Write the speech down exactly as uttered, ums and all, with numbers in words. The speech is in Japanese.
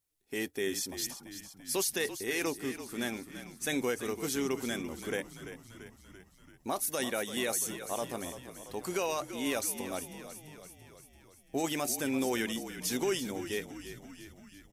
平定しました。そして永禄くねんせんごひゃくろくじゅうろくねんの暮れ、松平家康改め徳川家康となり、扇町天皇より守護位の下